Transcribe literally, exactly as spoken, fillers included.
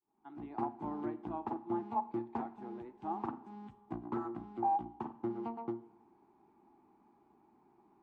I'm the operator with my pocket calculator.